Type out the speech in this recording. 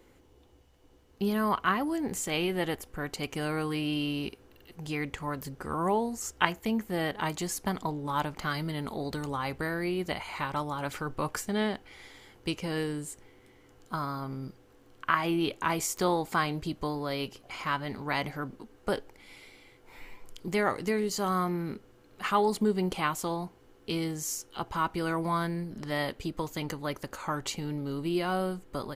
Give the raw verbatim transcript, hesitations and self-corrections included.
You know, I wouldn't say that it's particularly geared towards girls. I think that I just spent a lot of time in an older library that had a lot of her books in it because um, I I still find people like haven't read her, but there there's um Howl's Moving Castle is a popular one that people think of like the cartoon movie of, but like